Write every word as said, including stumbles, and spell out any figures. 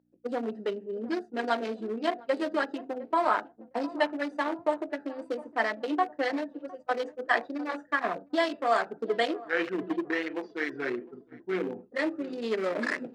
Sejam muito bem-vindos. Meu nome é Júlia e hoje eu estou aqui com o Polaco. A gente vai conversar um pouco para conhecer esse cara bem bacana que vocês podem escutar aqui no nosso canal. E aí, Polaco, tudo bem? E aí, Ju, tudo bem? E vocês aí? Tudo tranquilo? Tranquilo.